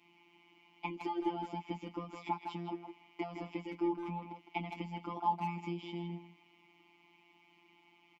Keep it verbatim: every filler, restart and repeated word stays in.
And so there was a physical structure, there was a physical group, and a physical organization.